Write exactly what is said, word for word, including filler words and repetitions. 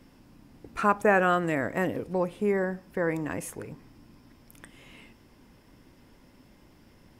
pop that on there and it will adhere very nicely.